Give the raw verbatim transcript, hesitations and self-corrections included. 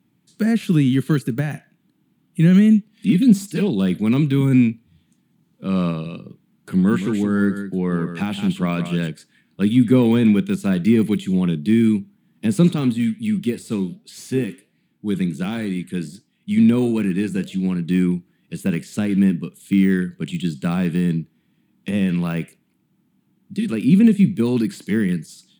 especially your first at bat. You know what I mean? Even still, like when I'm doing uh, commercial, commercial work, work or, or passion, passion projects, projects, like you go in with this idea of what you want to do, and sometimes you you get so sick with anxiety because you know what it is that you want to do. It's that excitement, but fear, but you just dive in. And like, dude, like even if you build experience